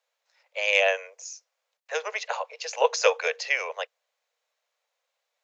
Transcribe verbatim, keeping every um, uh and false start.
And those movies, oh, it just looks so good too. I'm like